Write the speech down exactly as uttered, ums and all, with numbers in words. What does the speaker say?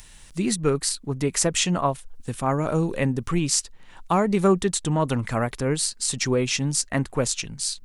These books, with the exception of The Pharaoh and the Priest, are devoted to modern characters, situations, and questions.